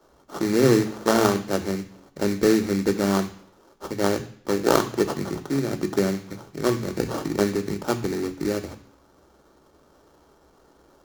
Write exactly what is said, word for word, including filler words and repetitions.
She merely frowned at him and bade him begone. If I were walked with him between our journey, one of us she ended in company with the other.